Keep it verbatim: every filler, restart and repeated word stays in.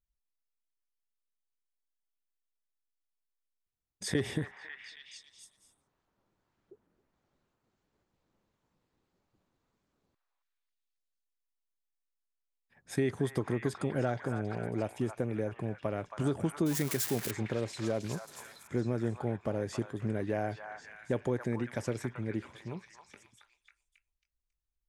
Sí, sí, justo, creo que es como, era como la fiesta en realidad como para, pues justo dicen que es como presentar a la sociedad, ¿no? Pero es más bien como para decir, pues mira, ya, ya puede tener y casarse y tener hijos, ¿no?